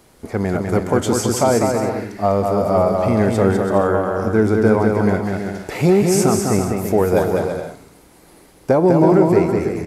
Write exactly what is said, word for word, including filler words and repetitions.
Coming up, the Portrait Society of uh, Painters are, are, there's a deadline coming up. Paint something for that. That will motivate you.